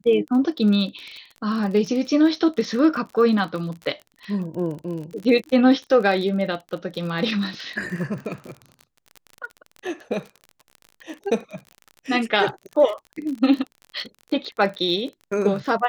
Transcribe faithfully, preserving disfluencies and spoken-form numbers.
で、その時に、ああ、レジ打ちの人ってすごいかっこいいなと思って。うんうんうん。レジ打ちの人が夢だった時もあります。なんか、こう、テキパキ、こう、うん。さば